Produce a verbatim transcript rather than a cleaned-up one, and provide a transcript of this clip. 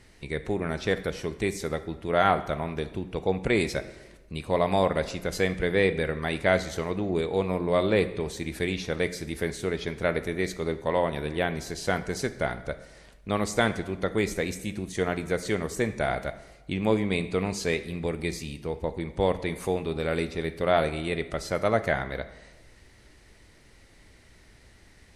che pure una certa scioltezza da cultura alta non del tutto compresa. Nicola Morra cita sempre Weber, ma i casi sono due: o non lo ha letto o si riferisce all'ex difensore centrale tedesco del Colonia degli anni sessanta e settanta. Nonostante tutta questa istituzionalizzazione ostentata, il movimento non si è imborghesito. Poco importa in fondo della legge elettorale che ieri è passata alla Camera.